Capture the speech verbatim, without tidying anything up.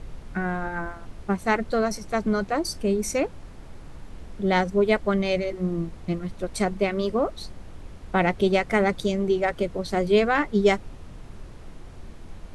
a pasar todas estas notas que hice. Las voy a poner en, en nuestro chat de amigos para que ya cada quien diga qué cosas lleva y ya